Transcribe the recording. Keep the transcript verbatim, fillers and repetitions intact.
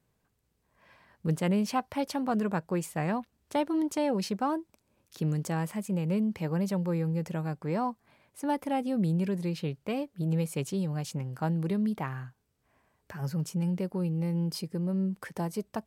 문자는 샵 팔천 번으로 받고 있어요. 짧은 문자에 오십 원, 긴 문자와 사진에는 백 원의 정보 이용료 들어가고요. 스마트 라디오 미니로 들으실 때 미니 메시지 이용하시는 건 무료입니다. 방송 진행되고 있는 지금은 그다지 딱